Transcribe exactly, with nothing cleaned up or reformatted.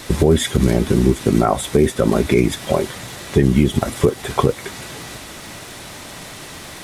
The voice command to move the mouse based on my gaze point, then use my foot to click.